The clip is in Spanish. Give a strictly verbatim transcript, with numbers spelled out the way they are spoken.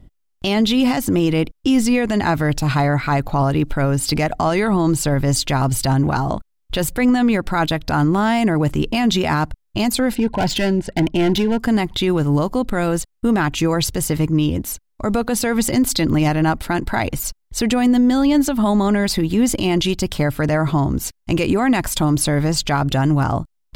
Angie has made it easier than ever to hire high-quality pros to get all your home service jobs done well. Just bring them your project online or with the Angie app, answer a few questions, and Angie will connect you with local pros who match your specific needs. Or book a service instantly at an upfront price. So join the millions of homeowners who use Angie to care for their homes and get your next home service job done well.